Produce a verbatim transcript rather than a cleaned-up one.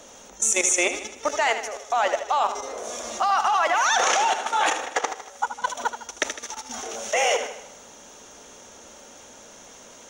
Sim, sim. Portanto, olha, ó. Ó, olha.